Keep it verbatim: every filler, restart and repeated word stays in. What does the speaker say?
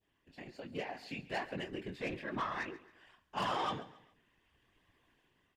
So yes, she definitely can change her mind. Um,